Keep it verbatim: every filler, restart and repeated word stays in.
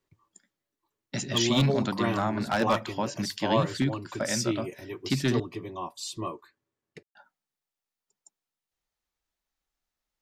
Es erschien unter dem Namen Albatros mit geringfügig veränderter Titel